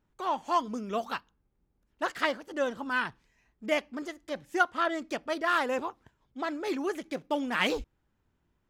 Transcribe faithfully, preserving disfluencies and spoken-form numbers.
ก็ห้องมึงรกอ่ะแล้วใครเขาจะเดินเข้ามาเด็กมันจะเก็บเสื้อผ้ายังเก็บไม่ได้เลยเพราะมันไม่รู้ว่าจะเก็บตรงไหน